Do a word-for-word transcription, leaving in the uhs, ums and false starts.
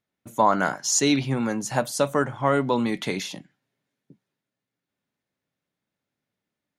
Fauna, save humans, have suffered horrible mutation.